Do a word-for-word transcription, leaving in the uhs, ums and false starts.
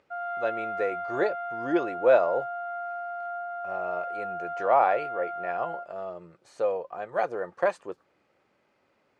I mean, they grip really well uh, in the dry right now, um, so I'm rather impressed with